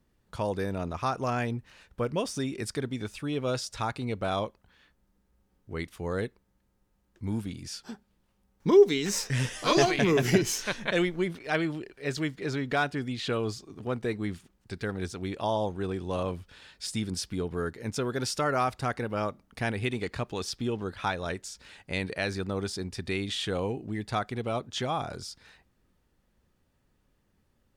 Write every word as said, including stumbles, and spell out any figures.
called in on the hotline, but mostly it's going to be the three of us talking about, wait for it, movies. Movies? I love movies. And we, we've, I mean, as we've as we've gone through these shows, one thing we've determined is that we all really love Steven Spielberg, and so we're going to start off talking about kind of hitting a couple of Spielberg highlights. And as you'll notice in today's show, we're talking about Jaws.